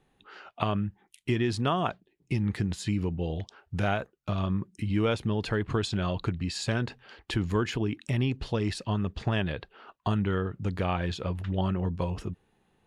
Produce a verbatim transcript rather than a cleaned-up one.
Um, it is not inconceivable that um, U S military personnel could be sent to virtually any place on the planet under the guise of one or both of